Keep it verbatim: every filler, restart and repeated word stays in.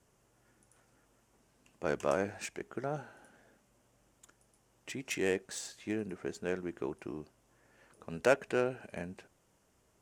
Bye bye Specula. G G X, here in the first nail we go to conductor and